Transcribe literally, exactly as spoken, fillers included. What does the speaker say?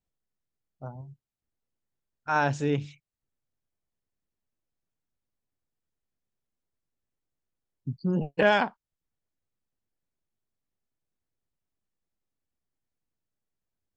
Ah, ah, sí. Ya.